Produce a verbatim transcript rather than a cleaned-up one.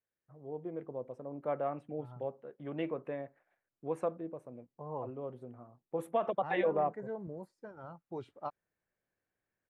वो भी मेरे को बहुत पसंद है, उनका डांस मूव्स हाँ बहुत यूनिक होते हैं, वो सब भी पसंद है। ओह। अल्लू अर्जुन, हाँ। पुष्पा तो पता हाँ ही यार, होगा उनके आपको। जो मूव्स है ना पुष्पा